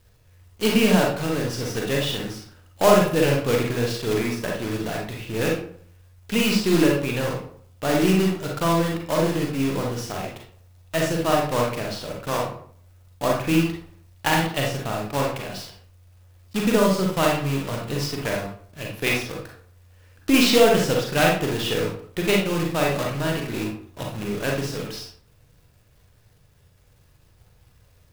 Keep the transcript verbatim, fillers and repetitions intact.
If you have comments or suggestions, or if there are particular stories that you would like to hear, please do let me know by leaving a comment or a review on the site s f i podcast dot com or tweet at S F I Podcast. You can also find me on Instagram and Facebook. Be sure to subscribe to the show to get notified automatically of new episodes.